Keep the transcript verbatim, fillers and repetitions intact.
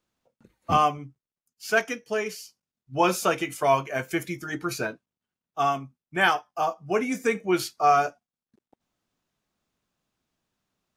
Um, second place was Psychic Frog at fifty-three percent. Um, now, uh, what do you think was uh,